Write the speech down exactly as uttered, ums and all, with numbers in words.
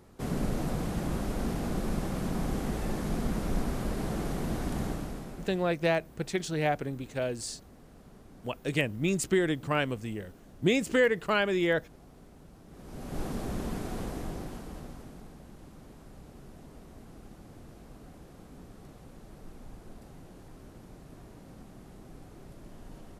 Thing like that potentially happening because, what, again, mean-spirited crime of the year. Mean-spirited crime of the year.